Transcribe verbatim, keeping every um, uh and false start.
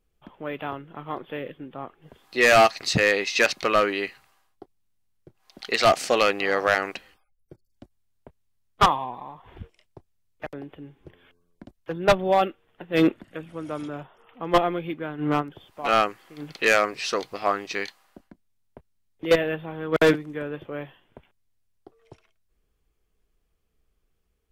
Way down. I can't see it. It's in darkness. Yeah, I can see it. It's just below you. It's like following you around. Aww. Skeleton. There's another one. I think there's one down there. I'm, I'm gonna keep going around the spot. Um, yeah, I'm just sort of behind you. Yeah, there's like a way we can go this way.